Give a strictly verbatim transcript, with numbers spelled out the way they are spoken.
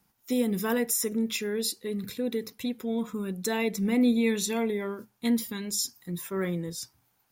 The invalid signatures included people who had died many years earlier, infants, and foreigners.